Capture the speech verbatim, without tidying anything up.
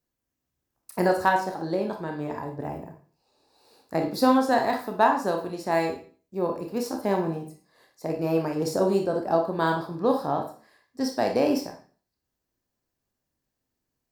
En dat gaat zich alleen nog maar meer uitbreiden. Nou, die persoon was daar echt verbaasd over. Die zei, joh, ik wist dat helemaal niet. Toen zei ik, nee, maar je wist ook niet dat ik elke maandag een blog had. Dus bij deze.